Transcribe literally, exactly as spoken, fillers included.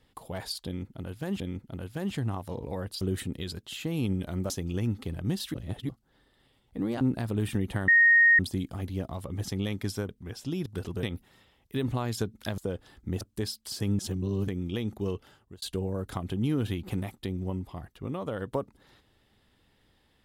quest in an adventure, an adventure novel, or its solution is a chain and thus a link in a mystery. In reality, in evolutionary terms, the idea of a missing link is that it misleads a little bit. It implies that if the this single link will restore continuity, connecting one part to another. But